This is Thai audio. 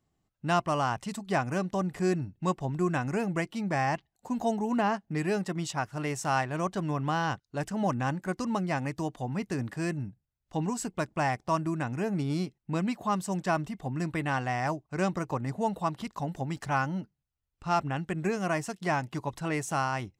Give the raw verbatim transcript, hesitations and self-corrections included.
น่าประหลาดที่ทุกอย่างเริ่มต้นขึ้นเมื่อผมดูหนังเรื่อง Breaking Bad คุณคงรู้นะในเรื่องจะมีฉากทะเลทรายและรถจำนวนมากและทั้งหมดนั้นกระตุ้นบางอย่างในตัวผมให้ตื่นขึ้นผมรู้สึกแปลกๆตอนดูหนังเรื่องนี้เหมือนมีความทรงจำที่ผมลืมไปนานแล้วเริ่มปรากฏในห้วงความคิดของผมอีกครั้งภาพนั้นเป็นเรื่องอะไรสักอย่างเกี่ยวกับทะเลทราย